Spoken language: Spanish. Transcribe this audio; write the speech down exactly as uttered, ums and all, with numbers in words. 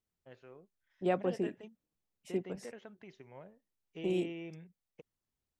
Eso. Ya, Mira, pues está, sí, está- sí, está pues. interesantísimo, ¿eh? Sí. Eh,